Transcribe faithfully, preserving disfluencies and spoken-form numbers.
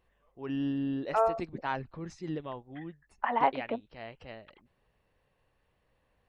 اه والاستاتيك بتاع الكرسي اللي موجود. على لا عادي كده. يعني ك ك